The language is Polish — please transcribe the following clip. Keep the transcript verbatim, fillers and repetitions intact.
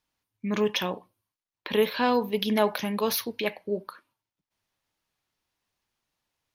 Mruczał, prychał, wyginał kręgosłup jak łuk.